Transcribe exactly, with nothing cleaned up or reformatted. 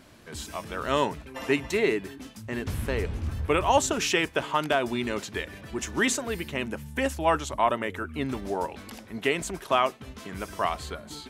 of their own. They did, and it failed. But it also shaped the Hyundai we know today, which recently became the fifth largest automaker in the world and gained some clout in the process.